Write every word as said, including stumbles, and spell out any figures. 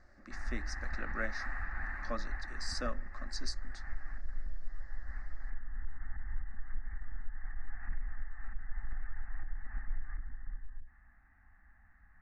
be fixed by calibration, because it is so consistent.